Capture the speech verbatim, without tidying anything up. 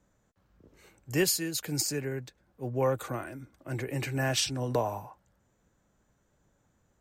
This is considered a war crime under international law.